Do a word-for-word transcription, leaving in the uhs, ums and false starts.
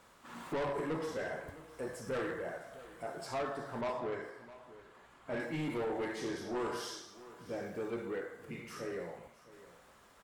Well, it looks bad. It's very bad. Uh, it's hard to come up with an evil which is worse than deliberate betrayal.